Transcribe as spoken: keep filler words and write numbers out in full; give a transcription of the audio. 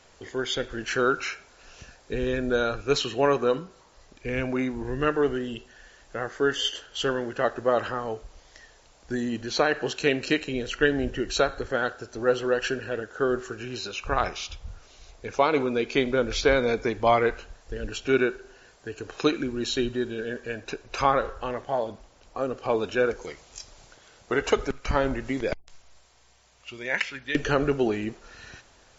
the first century church, and uh, this was one of them. And we remember the in our first sermon we talked about how the disciples came kicking and screaming to accept the fact that the resurrection had occurred for Jesus Christ. And finally, when they came to understand that, they bought it, they understood it, they completely received it, and, and t- taught it unapolog- unapologetically. But it took them time to do that. So they actually did come to believe